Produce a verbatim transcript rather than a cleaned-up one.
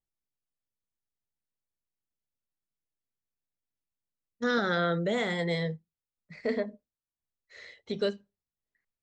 Ah, bene. Ti cos-